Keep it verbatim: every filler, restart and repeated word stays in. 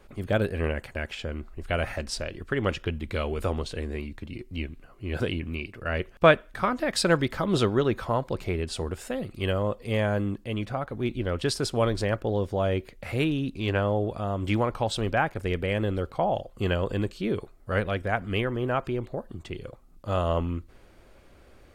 you've got an internet connection, you've got a headset, you're pretty much good to go with almost anything you could you you know that you need, right? But contact center becomes a really complicated sort of thing, you know, and and you talk, we you know, just this one example of like, hey, you know, um, do you want to call somebody back if they abandon their call, you know, in the queue, right? Like that may or may not be important to you. Um,